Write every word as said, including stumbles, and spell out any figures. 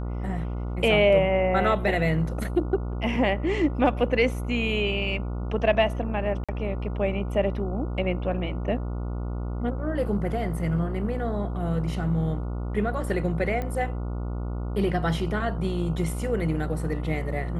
Eh, esatto, ma no a E... Benevento. Ma potresti, potrebbe essere una realtà che, che puoi iniziare tu, eventualmente? Ma non ho le competenze, non ho nemmeno, eh, diciamo, prima cosa le competenze e le capacità di gestione di una cosa del genere.